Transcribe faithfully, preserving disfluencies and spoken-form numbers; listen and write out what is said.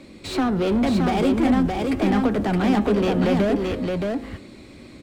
ශා වෙන්න බැරි තැනක් එනකොට තමයි අපි ලෙඩ ලෙඩ